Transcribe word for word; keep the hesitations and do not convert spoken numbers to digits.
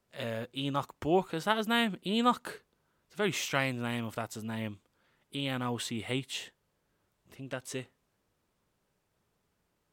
uh, Enoch Burke. Is that his name? Enoch? It's a very strange name if that's his name. E N O C H. I think that's it.